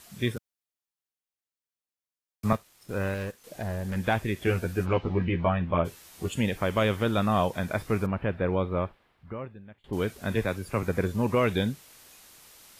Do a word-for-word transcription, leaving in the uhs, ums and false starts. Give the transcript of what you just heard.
this not uh, uh, mandatory terms that developer will be bound by. Which means if I buy a villa now and as per the maquette there was a garden next to it, and later I discovered that there is no garden,